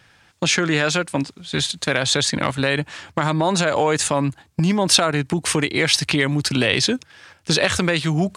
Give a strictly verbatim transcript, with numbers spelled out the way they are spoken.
van Shirley Hazzard, want ze is in twintig zestien overleden. Maar haar man zei ooit van, niemand zou dit boek voor de eerste keer moeten lezen. Het is echt een beetje hoe